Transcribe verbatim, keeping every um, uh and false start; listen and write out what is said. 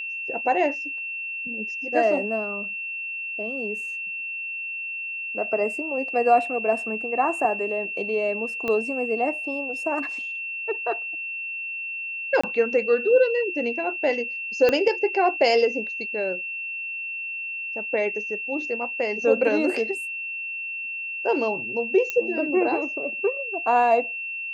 Aparece. Muita explicação. É, não, tem isso. Não aparece muito, mas eu acho meu braço muito engraçado. Ele é, ele é musculosinho, mas ele é fino, sabe? Não, porque não tem gordura, né? Não tem nem aquela pele. O seu nem deve ter aquela pele assim que fica. Você aperta, você puxa, tem uma pele Meu sobrando. tríceps. Não, não, não bíceps, não no braço. Ai,